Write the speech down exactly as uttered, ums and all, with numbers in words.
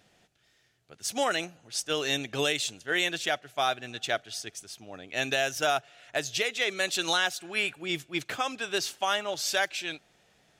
But this morning, we're still in Galatians, very end of chapter five and into chapter six this morning. And as uh, as J J mentioned last week, we've we've come to this final section